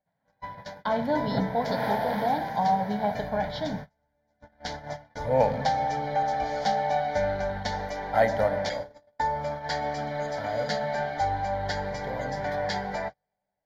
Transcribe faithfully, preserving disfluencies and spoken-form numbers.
Either we impose a total ban or we have the correction. Oh, I don't know.